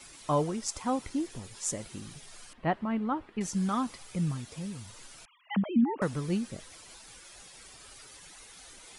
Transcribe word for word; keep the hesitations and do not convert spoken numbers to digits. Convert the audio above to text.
"Always tell people," said he, "that my luck is not in my tail. Never believe it."